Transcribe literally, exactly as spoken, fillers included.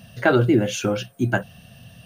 pescados diversos y patrullas.